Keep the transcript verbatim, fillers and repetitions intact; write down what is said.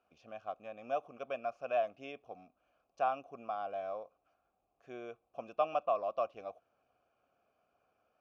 ใช่ไหมครับเนี่ยในเมื่อคุณก็เป็นนักแสดงที่ผมจ้างคุณมาแล้วคือผมจะต้องมาต่อล้อต่อเถียงกับ